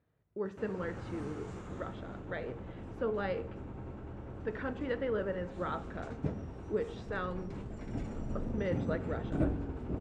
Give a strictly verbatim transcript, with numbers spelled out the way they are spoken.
were similar to Russia, right? So like the country that they live in is Ravka, which sounds a smidge like Russia.